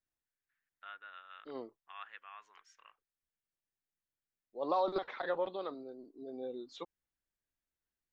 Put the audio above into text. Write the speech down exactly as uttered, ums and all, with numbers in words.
لا ده امم اه هيبقى عظمه الصراحه. والله اقول لك حاجه برضو، انا من من السوبر